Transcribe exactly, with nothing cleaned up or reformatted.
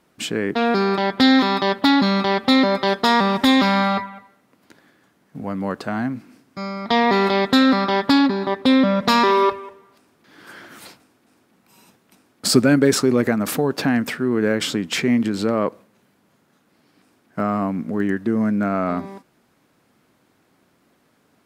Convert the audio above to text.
shape. One more time. So then basically like on the fourth time through, it actually changes up um, where you're doing uh,